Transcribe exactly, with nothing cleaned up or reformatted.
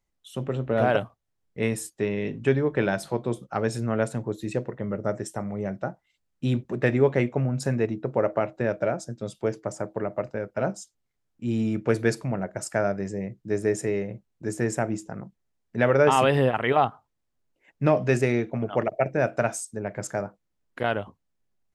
súper, súper alta. Claro, Este, yo digo que las fotos a veces no le hacen justicia porque en verdad está muy alta. Y pu- te digo que hay como un senderito por la parte de atrás, entonces puedes pasar por la parte de atrás y pues ves como la cascada desde, desde ese, desde esa vista, ¿no? Y la verdad es a sí, veces de arriba. no, desde como por No, la parte de atrás de la cascada. claro.